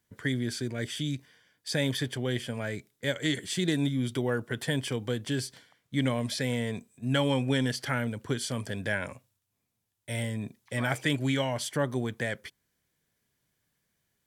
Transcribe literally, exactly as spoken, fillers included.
previously. Like she, same situation. Like it, it, she didn't use the word potential, but just, you know what I'm saying, knowing when it's time to put something down. And and right. I think we all struggle with that.